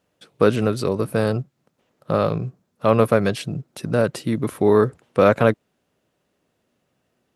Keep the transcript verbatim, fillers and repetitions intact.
Legend of Zelda fan. Um, I don't know if I mentioned to that to you before, but I kind of